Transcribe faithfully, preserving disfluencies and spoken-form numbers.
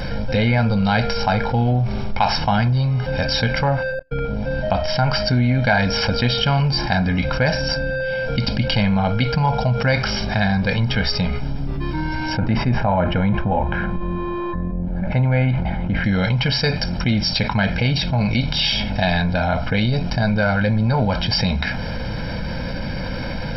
day and night cycle, pathfinding, et cetera. But thanks to you guys' suggestions and requests, it became a bit more complex and interesting. So this is our joint work. Anyway, if you are interested, please check my page on itch and uh, play it and uh, let me know what you think.